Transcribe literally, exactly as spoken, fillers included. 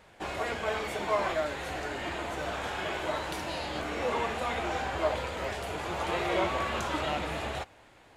I have my own safari art experience. You know what I'm talking about?